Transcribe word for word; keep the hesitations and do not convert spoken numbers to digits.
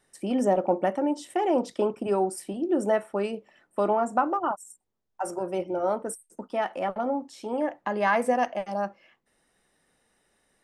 Os filhos era completamente diferente. Quem criou os filhos, né, foi, foram as babás, as governantas, porque a- ela não tinha, aliás, era, era